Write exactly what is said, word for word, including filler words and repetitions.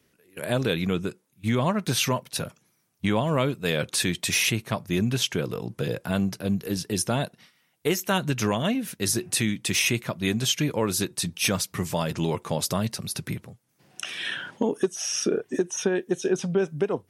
earlier, you know, that you are a disruptor. You are out there to to shake up the industry a little bit. And and is is that is that the drive? Is it to to shake up the industry, or is it to just provide lower cost items to people? Well, it's it's a, it's it's a bit, bit of